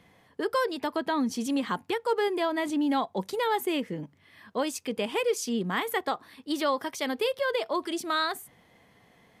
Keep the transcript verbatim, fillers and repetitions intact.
ウコンにとことんしじみはっぴゃっこぶんでおなじみの沖縄製粉、美味しくてヘルシー前里、以上各社の提供でお送りします。